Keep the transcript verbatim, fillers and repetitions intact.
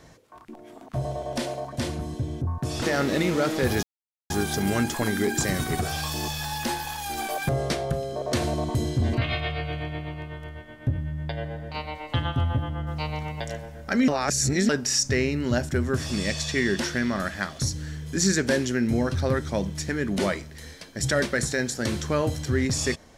Down any rough edges with some one twenty grit sandpaper. I'm using lead stain left over from the exterior trim on our house. This is a Benjamin Moore color called Timid White. I start by stenciling twelve, three, six